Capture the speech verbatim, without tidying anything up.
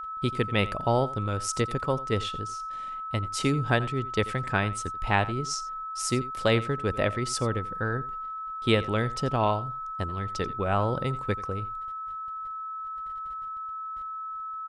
He could make all the most difficult dishes, and two hundred different kinds of patties, soup flavored with every sort of herb. He had learnt it all, and learnt it well and quickly.